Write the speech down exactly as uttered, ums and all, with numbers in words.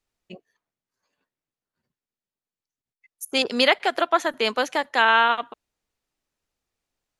Sí. Sí, mira que otro pasatiempo es que acá